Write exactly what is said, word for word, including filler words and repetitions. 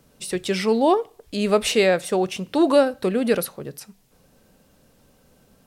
все тяжело и вообще все очень туго, то люди расходятся.